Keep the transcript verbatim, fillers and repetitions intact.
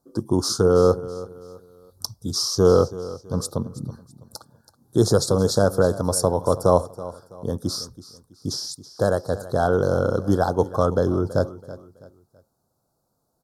tipikus uh, kis, uh, nem is tudom, később is elfelejtem a szavakat, a, ilyen kis, kis tereket kell uh, virágokkal beültetni.